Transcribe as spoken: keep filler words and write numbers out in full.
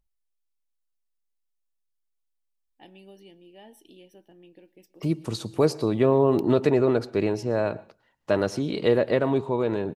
amigos y amigas, y eso también creo que es Sí, por positivo. supuesto. Yo no he tenido una experiencia tan así. Era, era muy joven en-